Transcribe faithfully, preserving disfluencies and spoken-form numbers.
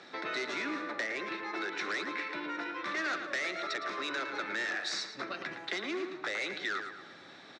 Did you bank the drink? In a bank to clean up the mess. What? Can you bank your